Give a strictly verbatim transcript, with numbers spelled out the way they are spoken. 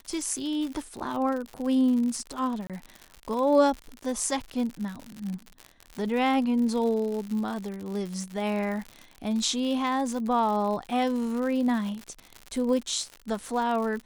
to see the Flower Queen's daughter go up the second mountain. The dragon's old mother lives there, and she has a ball every night, to which the Flower